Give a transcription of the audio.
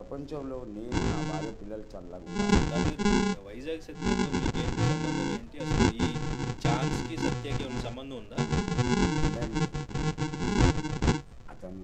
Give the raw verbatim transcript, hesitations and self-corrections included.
ప్రపంచంలో నేను నా భార్య పిల్లలు చల్లగా వైజాగ్ సత్యతో సంబంధం ఏంటి? అసలు ఈ ఛాన్స్కి సత్యకి ఉన్న సంబంధం ఉందా?